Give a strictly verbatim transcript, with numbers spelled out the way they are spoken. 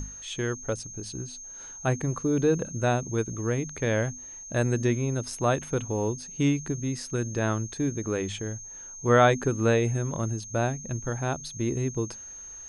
sheer precipices. I concluded that with great care and the digging of slight footholds, he could be slid down to the glacier, where I could lay him on his back and perhaps be able to